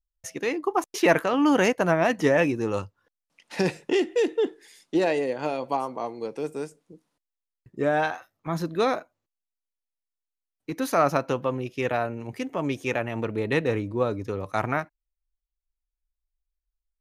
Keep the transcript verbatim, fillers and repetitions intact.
Gitu ya, gue pasti share ke lu, Re, tenang aja gitu loh. Iya iya iya, heeh, paham paham gue. Terus terus? Ya, maksud gue itu salah satu pemikiran mungkin pemikiran yang berbeda dari gue gitu loh, karena